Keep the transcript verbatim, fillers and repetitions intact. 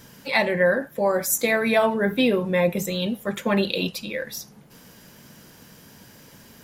Editor for Stereo Review magazine for twenty-eight years.